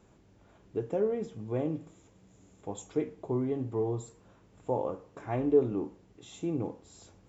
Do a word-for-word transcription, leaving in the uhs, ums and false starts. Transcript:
the terrorist went for straight Korean bros for a kinder look she notes